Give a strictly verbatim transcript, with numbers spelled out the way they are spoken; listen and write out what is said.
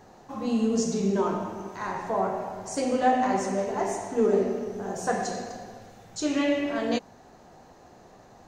We use did not uh, for singular as well as plural uh, subject. Children, uh,